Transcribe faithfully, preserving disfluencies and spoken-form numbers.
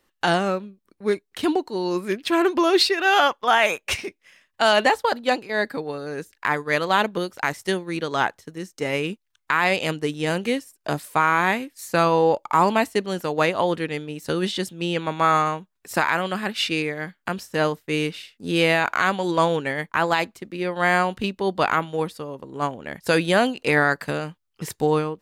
um, with chemicals and trying to blow shit up. Like, uh, that's what young Erica was. I read a lot of books. I still read a lot to this day. I am the youngest of five, so all of my siblings are way older than me. So it was just me and my mom. So I don't know how to share. I'm selfish. Yeah, I'm a loner. I like to be around people, but I'm more so of a loner. So young Erica is spoiled.